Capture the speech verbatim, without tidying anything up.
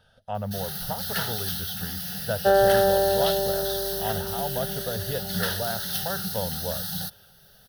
On a more profitable industry, that depends a lot less on how much of a hit your last smartphone was.